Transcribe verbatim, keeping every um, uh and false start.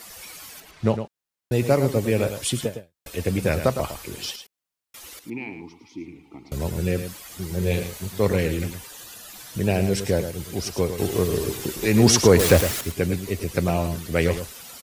No, ei tarkoita vielä sitä, että mitään tapahtuisi. Minä en usko siihen kanssa. No, menee, menee toreille. Minä en myöskään usko, en usko, että, että, että tämä, on, tämä jo